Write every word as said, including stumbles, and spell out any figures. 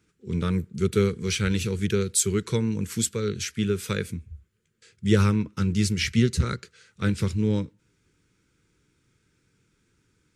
Und dann wird er wahrscheinlich auch wieder zurückkommen und Fußballspiele pfeifen. Wir haben an diesem Spieltag einfach nur